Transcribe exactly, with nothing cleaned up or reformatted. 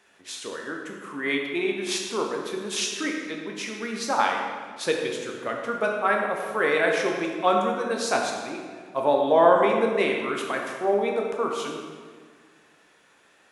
"Sawyer, to create any disturbance in the street in which you reside," said Mister Gunter, "but I'm afraid I shall be under the necessity of alarming the neighbors by throwing the person